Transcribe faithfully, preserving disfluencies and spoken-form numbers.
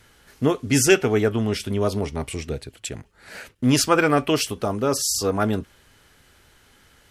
Но без этого, я думаю, что невозможно обсуждать эту тему. Несмотря на то, что там, да, с момента